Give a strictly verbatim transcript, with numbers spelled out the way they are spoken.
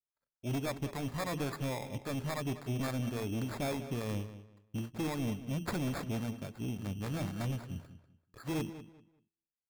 우리가 보통 산업에서 어떤 산업이 부흥하는데 우리 사이즈의 일조원이 이천이십오 년까지 몇 년 안 남았습니다. 그게